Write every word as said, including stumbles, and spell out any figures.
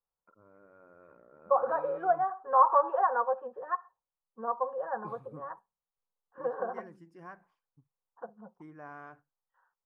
Gọi gợi ý luôn nhá. Nó có nghĩa là nó có chín chữ H. Nó có nghĩa là nó có chín chữ H. Nó có nghĩa là chín chữ H. Thì là